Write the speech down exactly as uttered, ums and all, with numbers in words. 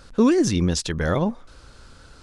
Who is he, Mister Barrow?